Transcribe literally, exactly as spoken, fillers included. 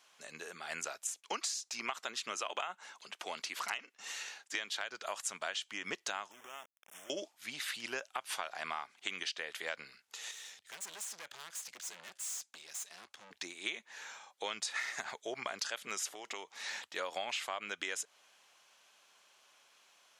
Ende im Einsatz. Und die macht dann nicht nur sauber und porentief rein, sie entscheidet auch zum Beispiel mit darüber, wo wie viele Abfalleimer hingestellt werden. Die ganze Liste der Parks, die gibt es im Netz, b s r punkt d e, und oben ein treffendes Foto, die orangefarbene B S